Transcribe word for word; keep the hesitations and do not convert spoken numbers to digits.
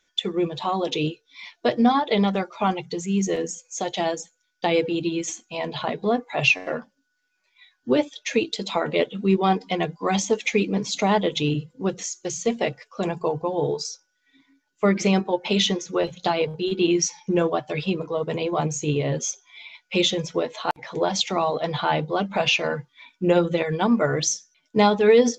to rheumatology, but not in other chronic diseases such as diabetes and high blood pressure. With Treat to Target, we want an aggressive treatment strategy with specific clinical goals. For example, patients with diabetes know what their hemoglobin A one C is. Patients with high cholesterol and high blood pressure know their numbers. Now, there is